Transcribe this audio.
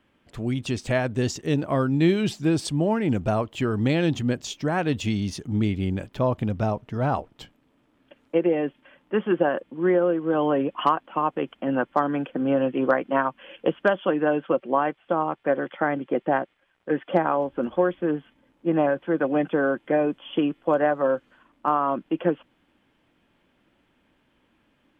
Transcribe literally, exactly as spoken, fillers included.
We just had this in our news this morning about your management strategies meeting talking about drought. It is. This is a really, really hot topic in the farming community right now, especially those with livestock that are trying to get that those cows and horses, you know, through the winter, goats, sheep, whatever, um, because